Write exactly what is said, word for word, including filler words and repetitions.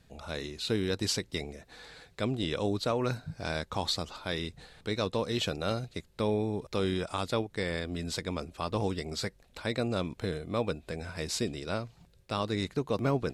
係需要一啲適應嘅。咁而澳洲呢，誒、呃、確實係比較多 Asian 啦，亦都對亞洲嘅麵食嘅文化都好認識。睇緊啊，譬如 Melbourne 定係 Sydney 啦，但係我哋亦都覺得 Melbourne